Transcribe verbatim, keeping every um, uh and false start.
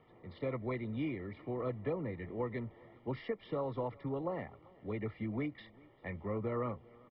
Instead of waiting years for a donated organ, we'll ship cells off to a lab, wait a few weeks, and grow their own.